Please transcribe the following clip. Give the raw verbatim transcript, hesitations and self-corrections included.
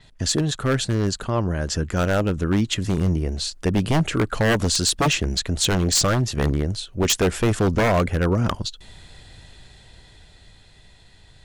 As soon as Carson and his comrades had got out of the reach of the Indians, they began to recall the suspicions concerning signs of Indians which their faithful dog had aroused.